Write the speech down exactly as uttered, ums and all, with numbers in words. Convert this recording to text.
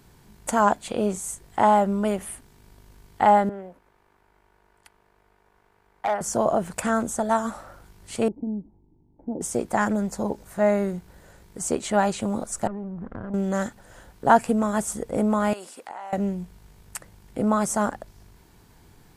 touch is um, with um, a sort of counsellor. She can sit down and talk through the situation, what's going on, and that. Like in my in my um, in my